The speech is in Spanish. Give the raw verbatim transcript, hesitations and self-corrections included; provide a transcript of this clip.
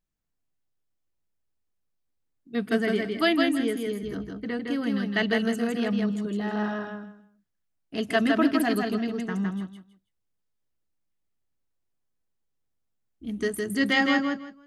Me pasaría. Bueno, sí es cierto. Creo que, bueno, tal vez no se vería mucho la, el cambio porque es algo que me gusta mucho. Entonces, yo te hago